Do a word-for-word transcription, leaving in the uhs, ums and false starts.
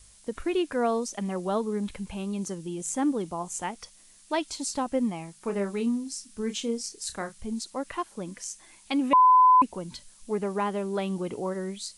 The pretty girls and their well-groomed companions of the assembly ball set liked to stop in there for their rings, brooches, scarf pins, or cufflinks, and very frequent were the rather languid orders,